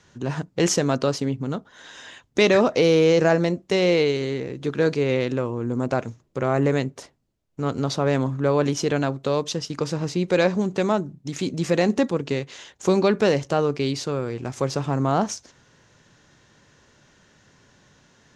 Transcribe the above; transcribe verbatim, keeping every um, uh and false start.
la- él se mató a sí mismo, ¿no? Pero eh, realmente yo creo que lo, lo mataron, probablemente. No, no sabemos. Luego le hicieron autopsias y cosas así, pero es un tema difi- diferente porque fue un golpe de estado que hizo eh, las Fuerzas Armadas.